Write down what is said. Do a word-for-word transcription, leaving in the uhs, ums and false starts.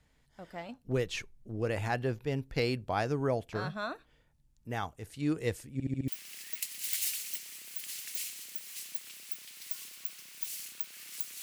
Okay. Which would have had to have been paid by the realtor. Uh-huh. Now, if you if you, you